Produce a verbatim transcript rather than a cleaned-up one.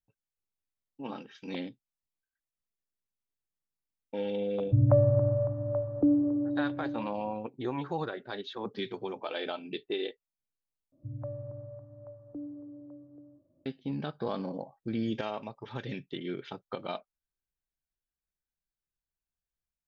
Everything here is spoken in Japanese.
そうなんですね。えー、やっぱりその、読み放題対象っていうところから選んでて、最近だとあの、フリーダ・マクファレンっていう作家が